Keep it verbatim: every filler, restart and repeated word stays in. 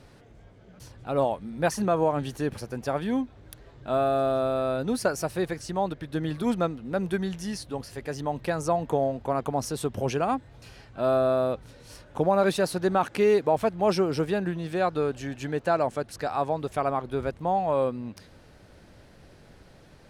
Alors, merci de m'avoir invité pour cette interview. Euh, nous, ça, ça fait effectivement depuis deux mille douze, même, même deux mille dix, donc ça fait quasiment quinze ans qu'on qu'on a commencé ce projet-là. Euh, comment on a réussi à se démarquer? Bon, en fait, moi, je, je viens de l'univers du, du métal, en fait, parce qu'avant de faire la marque de vêtements, euh,